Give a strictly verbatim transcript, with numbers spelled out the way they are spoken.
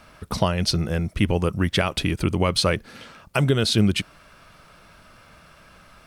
clients and, and people that reach out to you through the website, I'm going to assume that you